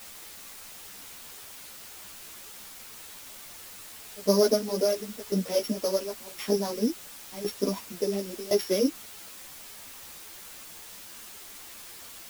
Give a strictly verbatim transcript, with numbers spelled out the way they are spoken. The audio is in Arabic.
طب هو ده الموضوع اللي انت كنت عايزني ادور لك على الحل عليه؟ عايز تروح تديلها الهدية ازاي؟